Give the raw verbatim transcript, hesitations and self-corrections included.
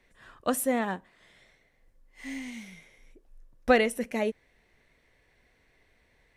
O sea, por eso es que hay